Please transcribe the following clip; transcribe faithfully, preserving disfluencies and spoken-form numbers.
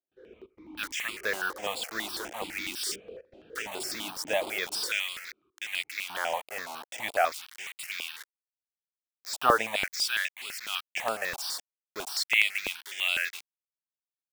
Actually, they're most recent of these kind of seeds that we had sown, and that came out in two thousand fourteen. Starting that set was Nocturnus with Standing in Blood.